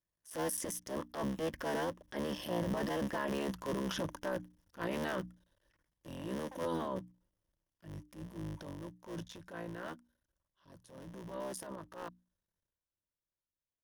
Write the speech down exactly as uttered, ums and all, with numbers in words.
So system update करप आनी हेर बदल गाडयेंत करूंक शकतात काय ना तेंय नकळो हांव. आनी ती गुंतवणूक करची काय ना हाचोय दुबाव आसा म्हाका.